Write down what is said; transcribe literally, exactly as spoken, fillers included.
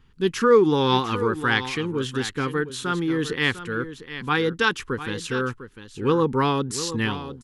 The true law of refraction was discovered some years after by a Dutch professor, Willebrord Snell.